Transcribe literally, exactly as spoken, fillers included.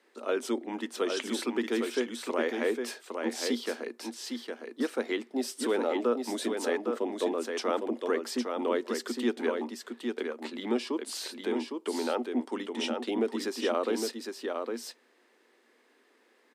Also um die zwei also Schlüsselbegriffe, um die zwei Freiheit, Freiheit und, Sicherheit. und Sicherheit. Ihr Verhältnis Ihr zueinander Verhältnis muss in Zeiten von Donald Trump und Brexit Trump neu, Brexit diskutiert werden. neu diskutiert werden. Beim Klimaschutz, Beim Klimaschutz dem dominanten politischen Thema dieses Jahres, dieses Jahres